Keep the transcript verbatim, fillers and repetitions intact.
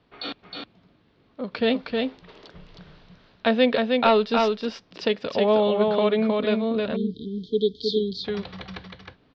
Okay, okay. I think I think I'll just I'll just take the take overall recording, recording level and put it to